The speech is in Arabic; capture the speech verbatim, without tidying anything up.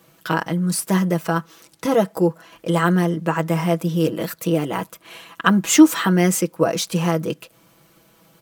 المستهدفة تركوا العمل بعد هذه الاغتيالات. عم بشوف حماسك واجتهادك